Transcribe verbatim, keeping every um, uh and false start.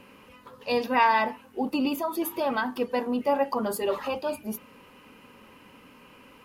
El radar utiliza un sistema que permite reconocer objetos distintos.